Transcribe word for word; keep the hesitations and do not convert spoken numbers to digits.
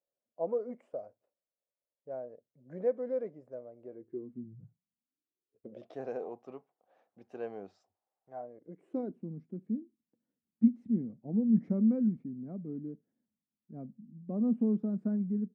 Ama üç saat. Yani güne bölerek izlemen gerekiyor o filmi. Bir kere oturup bitiremiyorsun. Yani üç saat sonuçta film bitmiyor. Ama mükemmel bir film ya. Böyle ya bana sorsan sen gelip